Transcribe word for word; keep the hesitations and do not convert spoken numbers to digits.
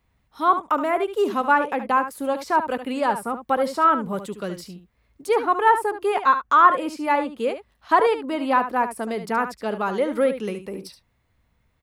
हम अमेरिकी हवाई अड्डाक सुरक्षा प्रक्रियासँ परेशान भऽ चुकल छी जे हमरासभकेँ आ आर एशियाई के हरेक बेर यात्राक समय जाँच करबा लेल रोकि लैत अछि।